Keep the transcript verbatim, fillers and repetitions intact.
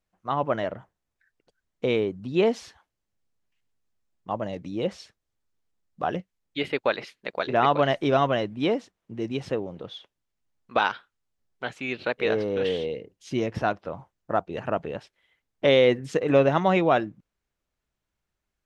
Vamos a poner eh, diez. Vamos a poner diez, ¿vale? ¿Y este cuál es? ¿De cuál Y, es? le ¿De vamos a cuál poner, es? y vamos a poner diez de diez segundos. Va. Así rápidas, flash. Eh, sí, exacto. Rápidas, rápidas. Eh, se- lo dejamos igual.